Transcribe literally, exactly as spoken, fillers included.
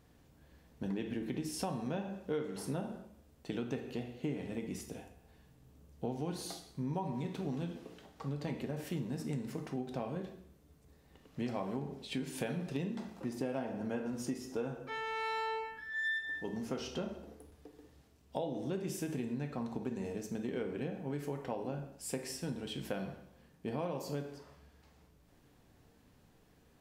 Men vi bruker de samme øvelsene til å dekke hele registeret. Og hvor mange toner kan du tenke deg finnes innenfor to oktaver? Vi har jo tjuefem trinn, hvis jeg regner med den siste og den første. Alle disse trinnene kan kombineres med de øvrige, og vi får tallet seks hundre og tjuefem. Vi har altså et